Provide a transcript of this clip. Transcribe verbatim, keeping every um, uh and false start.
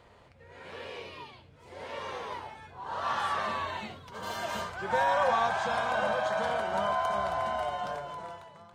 You better watch out what you're gonna